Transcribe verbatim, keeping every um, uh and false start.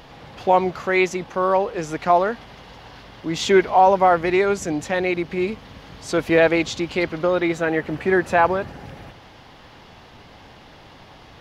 Plum Crazy Pearl is the color. We shoot all of our videos in ten eighty p, so if you have H D capabilities on your computer, tablet,